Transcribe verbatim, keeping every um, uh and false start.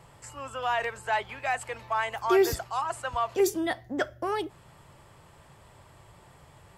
Exclusive items that you guys can find on there's, this awesome up. There's no the only.